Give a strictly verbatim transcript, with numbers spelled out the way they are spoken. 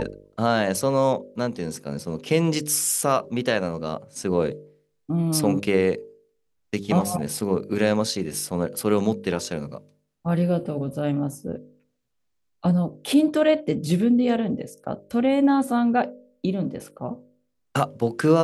はい、その、なんていうんですかね、その堅実さみたいなのがすごいうん。尊敬できますね。あ、すごい羨ましいです。その、それを持ってらっしゃるのが。ありがとうございます。あの、筋トレって自分でやるんですか？トレーナーさんがいるんですか？あ、僕は